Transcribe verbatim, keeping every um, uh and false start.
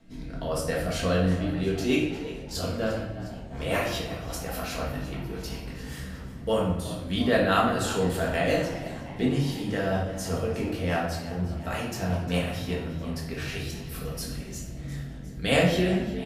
aus der verschollenen Bibliothek, sondern Märchen aus der verschollenen Bibliothek. Und wie der Name es schon verrät, bin ich wieder zurückgekehrt, um weiter Märchen und Geschichten vorzulesen. Märchen